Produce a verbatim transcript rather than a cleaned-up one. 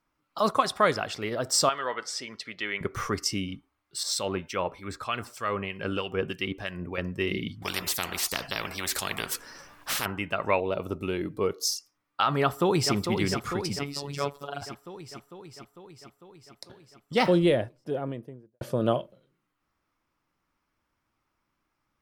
I was quite surprised, actually. Simon Roberts seemed to be doing a pretty solid job. He was kind of thrown in a little bit at the deep end when the Williams family stepped down, and he was kind of handed that role out of the blue. But I mean, I thought he seemed to be doing a pretty decent job there. Yeah. Well, yeah. I mean, things are definitely not